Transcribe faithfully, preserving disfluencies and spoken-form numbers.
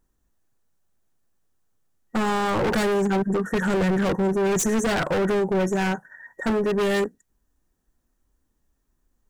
啊，我感觉咱们都非常难找工作，尤其是在欧洲国家，他们这边